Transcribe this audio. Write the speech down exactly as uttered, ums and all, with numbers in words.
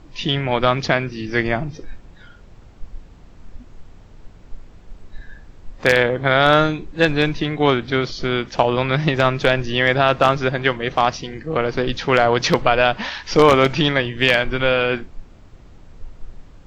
听某张专辑这个样子。对，可能认真听过的就是草东的那张专辑，因为他当时很久没发新歌了，所以一出来我就把它所有都听了一遍，真的